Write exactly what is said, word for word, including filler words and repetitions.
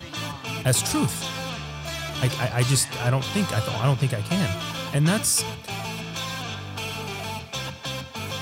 as truth. I, I, I just, I don't think, I, th- I don't think I can. And that's,